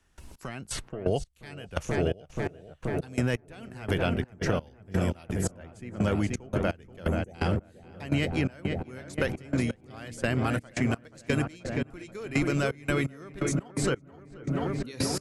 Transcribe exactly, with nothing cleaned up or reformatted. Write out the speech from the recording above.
France four, Canada four. I mean, they don't have it under control in the United States, even though we talk about it going down. And yet, you know, we're expecting the I S M manufacturing numbers going to be pretty good, even though, you know, in Europe it's not so good. Yes,